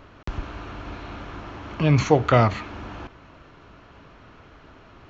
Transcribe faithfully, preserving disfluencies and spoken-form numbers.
инфокар